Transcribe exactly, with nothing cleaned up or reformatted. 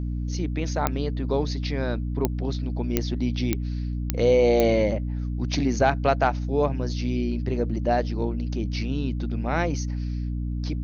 esse pensamento, igual você tinha proposto no começo ali, de é, utilizar plataformas de empregabilidade igual o LinkedIn e tudo mais, que